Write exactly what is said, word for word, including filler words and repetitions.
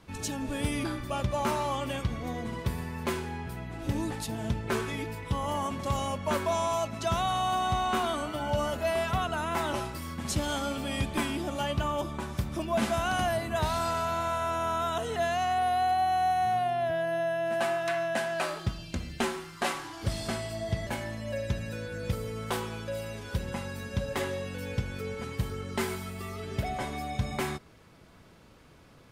Chẳng vì bà con em hồn hú chẳng đi hòm thọ bà bó cho lùa ghé ó là chẳng vì kỳ lại đâu mỗi cái ra